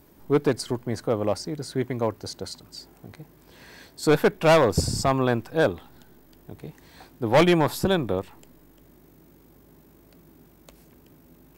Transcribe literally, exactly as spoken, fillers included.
with its root mean square velocity, it is sweeping out this distance. Okay. So, if it travels some length L, okay, the volume of cylinder